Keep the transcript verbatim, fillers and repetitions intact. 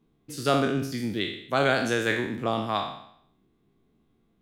zusammen mit uns diesen Weg, weil wir einen sehr, sehr guten Plan haben.